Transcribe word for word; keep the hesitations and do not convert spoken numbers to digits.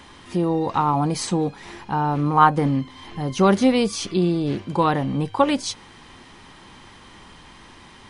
A oni su a, Mladen Đorđević i Goran Nikolić.